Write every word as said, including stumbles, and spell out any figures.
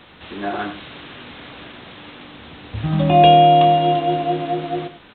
Tinaan.